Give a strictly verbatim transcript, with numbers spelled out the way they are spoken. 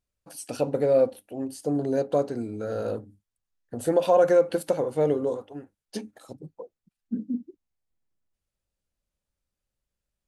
تستخبى كده، تقوم تستنى اللي هي بتاعت ال كان في محارة كده بتفتح ويبقى فيها لؤلؤة، تقوم تك خطيفها.